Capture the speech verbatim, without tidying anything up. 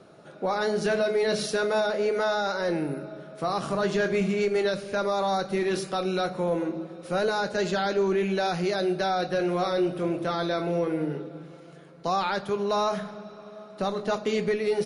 وأنزل من السماء ماء فأخرج به من الثمرات رزقا لكم فلا تجعلوا لله أندادا وأنتم تعلمون. طاعة الله ترتقي بالإنسان